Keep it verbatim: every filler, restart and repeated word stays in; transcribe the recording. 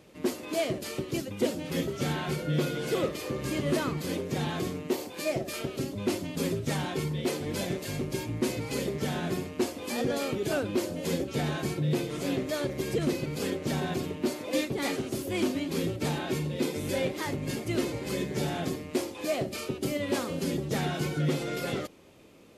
Yeah, give it to me. Good job, baby. Good. Get it on. Good job. Yeah. Good job, baby. Good job. I love her. Good job, baby. She loves me too. Good job. Every time she sees me, good job, baby. Say how do you do? Good job. Yeah, get it on. Good job, baby.